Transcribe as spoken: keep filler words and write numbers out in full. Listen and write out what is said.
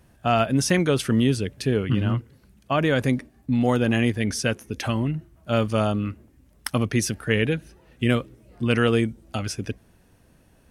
Uh, and the same goes for music too, you mm-hmm. know. Audio, I think, more than anything sets the tone of um, of a piece of creative. You know, literally, obviously the